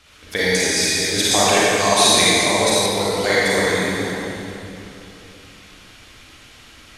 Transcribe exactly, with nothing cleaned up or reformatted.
This, this project obviously always